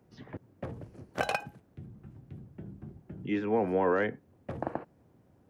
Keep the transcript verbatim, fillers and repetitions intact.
Use one more, right?